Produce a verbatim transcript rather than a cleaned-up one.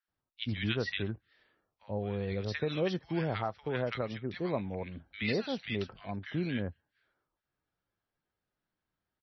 I lytter til. Og øh, jeg kan fortælle noget, vi skulle have haft på her klokken syv. Det var Morten Messerschmidt om gyldne